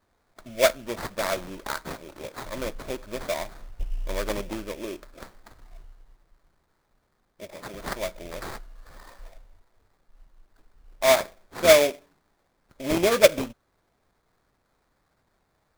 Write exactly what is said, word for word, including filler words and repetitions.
what this value actually is. I'm going to take this off, and we're going to do the loop. Okay, so we're selecting this. Alright, so we know that the